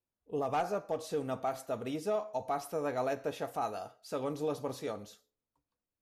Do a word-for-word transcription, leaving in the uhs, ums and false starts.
La base pot ser una pasta brisa o pasta de galeta aixafada, segons les versions.